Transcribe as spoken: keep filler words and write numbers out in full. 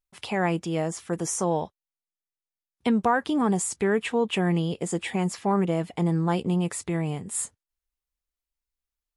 self-care ideas for the soul. Embarking on a spiritual journey is a transformative and enlightening experience.